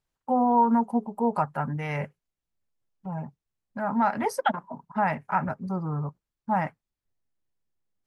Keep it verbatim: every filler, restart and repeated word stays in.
この広告多かったんで、はい。だからまあ、レストランも、はい。あ、などうぞどうぞ。はい。